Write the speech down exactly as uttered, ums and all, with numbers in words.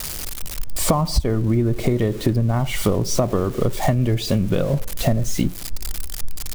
Foster relocated to the Nashville suburb of Hendersonville, Tennessee.